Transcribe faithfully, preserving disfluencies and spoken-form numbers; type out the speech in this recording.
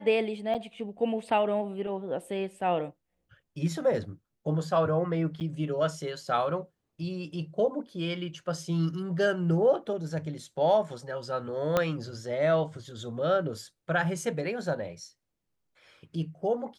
deles, né? De tipo, como o Sauron virou a ser Sauron. Isso mesmo. Como o Sauron meio que virou a ser o Sauron. E, e como que ele, tipo assim, enganou todos aqueles povos, né? Os anões, os elfos e os humanos, para receberem os anéis. E como que